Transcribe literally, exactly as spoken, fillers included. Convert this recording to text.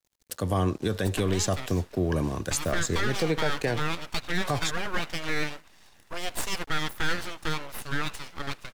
jotka vaan jotenkin oli sattunut kuulemaan tästä asiaa. Nyt oli kaikkiaan kaksi.